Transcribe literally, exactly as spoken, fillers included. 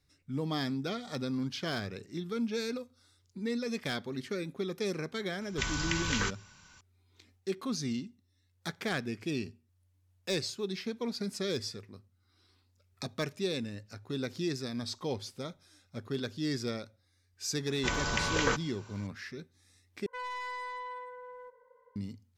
lo manda ad annunciare il Vangelo nella Decapoli, cioè in quella terra pagana da cui lui veniva. E così accade che è suo discepolo senza esserlo. Appartiene a quella chiesa nascosta, a quella chiesa segreta che solo Dio conosce, che